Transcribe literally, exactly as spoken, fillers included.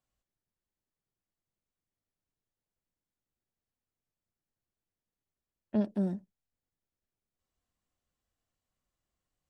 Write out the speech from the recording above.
응, 응.